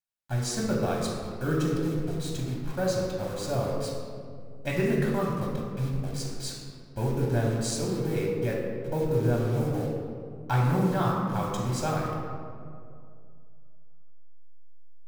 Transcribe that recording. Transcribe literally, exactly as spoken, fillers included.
I sympathize with the urgent impulse to be present ourselves, and in the conflict of impulses, both of them so vague yet both of them noble, I know not how to decide.